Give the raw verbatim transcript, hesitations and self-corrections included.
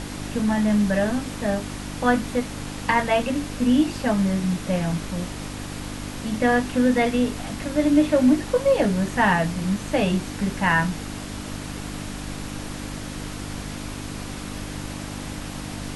que uma lembrança pode ser alegre e triste ao mesmo tempo. Então aquilo dali, aquilo dali mexeu muito comigo, sabe? Não sei explicar.